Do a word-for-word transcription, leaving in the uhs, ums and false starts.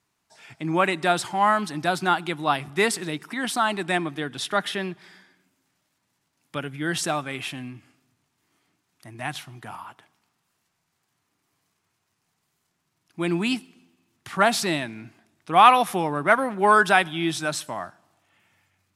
and what it does harms and does not give life. This is a clear sign to them of their destruction, but of your salvation, and that's from God. When we press in, throttle forward, whatever words I've used thus far,